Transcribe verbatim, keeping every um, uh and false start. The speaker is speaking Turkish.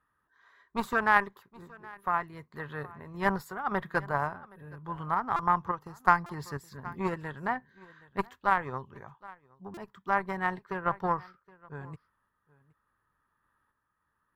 Misyonerlik, misyonerlik faaliyetlerinin yanı sıra Amerika'da e, bulunan Alman Protestan Kilisesi'nin üyelerine mektuplar yolluyor. Bu mektuplar genellikle rapor e,